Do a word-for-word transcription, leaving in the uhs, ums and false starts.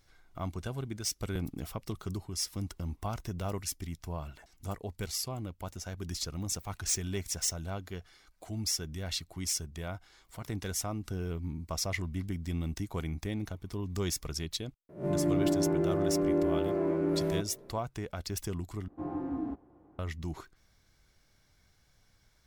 Am putea vorbi despre faptul că Duhul Sfânt împarte daruri spirituale. Doar o persoană poate să aibă discernământ, să facă selecția, să aleagă cum să dea și cui să dea. Foarte interesant pasajul biblic din întâi Corinteni, capitolul doisprezece, unde se vorbește despre darurile spirituale. Citez: toate aceste lucruri aș Duh.